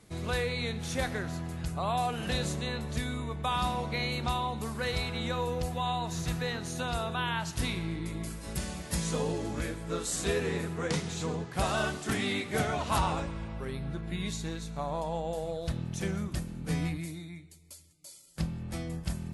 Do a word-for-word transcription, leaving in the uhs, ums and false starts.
Playing checkers or listening to a ball game on the radio while sipping some iced tea. So if the city breaks your country girl heart, bring the pieces home to me.